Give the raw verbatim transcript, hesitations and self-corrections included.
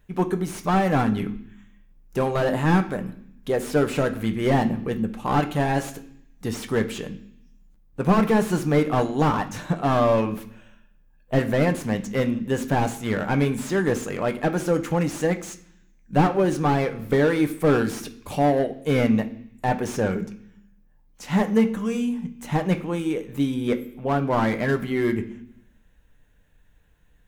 People could be spying on you. Don't let it happen. Get Surfshark V P N within the podcast description. The podcast has made a lot of advancement in this past year. I mean, seriously, like episode twenty-six, that was my very first call-in episode. Technically, technically the one where I interviewed